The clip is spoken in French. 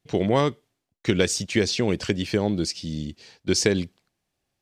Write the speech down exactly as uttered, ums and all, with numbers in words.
pour moi que la situation est très différente de, ce qui, de celle